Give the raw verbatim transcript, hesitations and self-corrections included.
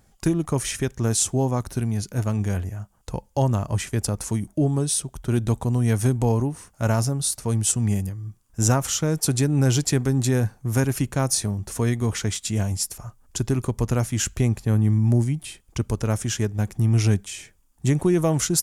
tylko w świetle słowa, którym jest Ewangelia. To ona oświeca Twój umysł, który dokonuje wyborów razem z Twoim sumieniem. Zawsze codzienne życie będzie weryfikacją Twojego chrześcijaństwa. Czy tylko potrafisz pięknie o nim mówić, czy potrafisz jednak nim żyć? Dziękuję Wam wszystkim